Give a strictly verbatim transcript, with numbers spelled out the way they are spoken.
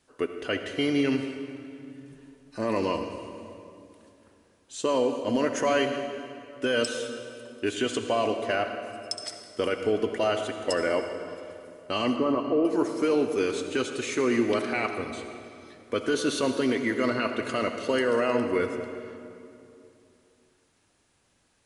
But titanium, I don't know. So I'm going to try this. It's just a bottle cap that I pulled the plastic part out. Now I'm going to overfill this just to show you what happens. But this is something that you're going to have to kind of play around with